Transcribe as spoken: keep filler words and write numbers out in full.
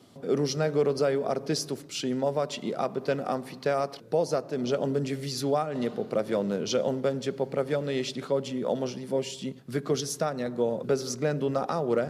różnego rodzaju artystów przyjmować i aby ten amfiteatr, poza tym, że on będzie wizualnie poprawiony, że on będzie poprawiony, jeśli chodzi o możliwości wykorzystania go bez względu na aurę,